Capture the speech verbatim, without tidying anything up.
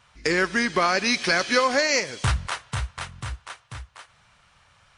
Everybody clap your hands.